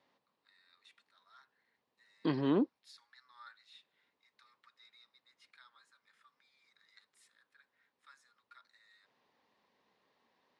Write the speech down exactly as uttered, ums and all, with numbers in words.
é, hospitalar é, Uhum. são menores. Então eu poderia me dedicar mais à minha família e etcétera. Fazendo... É,